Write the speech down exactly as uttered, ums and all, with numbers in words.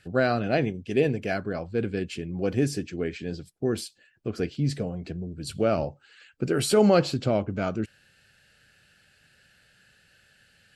around. And I didn't even get into Gabriel Vidovic and what his situation is. Of course, looks like he's going to move as well. But there's so much to talk about. There's